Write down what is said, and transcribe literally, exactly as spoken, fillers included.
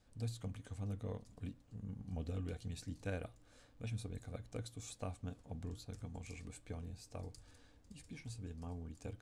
dość skomplikowanego modelu, jakim jest litera. Weźmy sobie kawałek tekstu, wstawmy, obrócę go może, żeby w pionie stał i wpiszmy sobie małą literkę